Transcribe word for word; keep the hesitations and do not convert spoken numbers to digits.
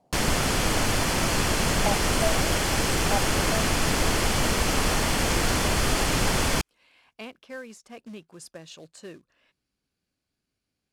Aunt Carrie's technique was special, too.